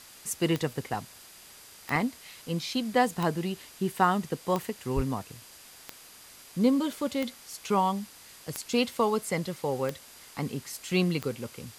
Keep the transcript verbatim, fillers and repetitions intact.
spirit of the club. And in Shivdas Bhaduri, he found the perfect role model. Nimble-footed, strong, a straightforward centre forward, and extremely good-looking.